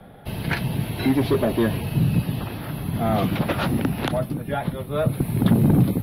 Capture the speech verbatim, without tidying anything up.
You just sit back here. Um, watching the jack goes up.